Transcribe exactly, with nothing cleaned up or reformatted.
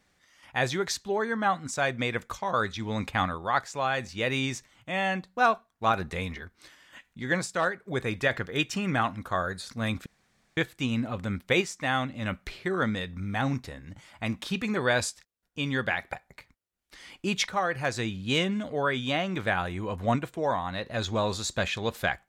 As you explore your mountainside made of cards, you will encounter rock slides, yetis, and, well, a lot of danger. You're going to start with a deck of eighteen mountain cards, laying fifteen of them face down in a pyramid mountain, and keeping the rest in your backpack. Each card has a yin or a yang value of one to four on it, as well as a special effect.